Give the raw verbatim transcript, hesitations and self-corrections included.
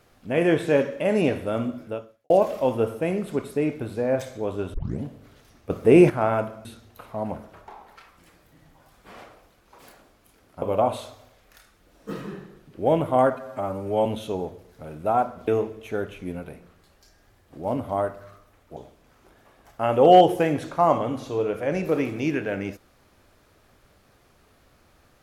Neither said any of them that aught of the things which they possessed was his own, but they had common. About us, one heart and one soul. Now that built church unity. One heart, one. And all things common, so that if anybody needed anything,